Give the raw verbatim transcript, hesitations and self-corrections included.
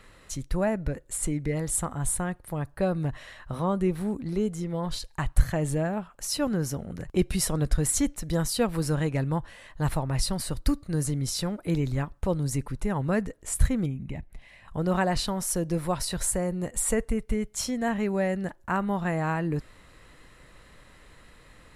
Site web C I B L cent un cinq point com. Rendez-vous les dimanches à treize heures sur nos ondes. Et puis sur notre site, bien sûr, vous aurez également l'information sur toutes nos émissions et les liens pour nous écouter en mode streaming. On aura la chance de voir sur scène cet été Tina Rewen à Montréal.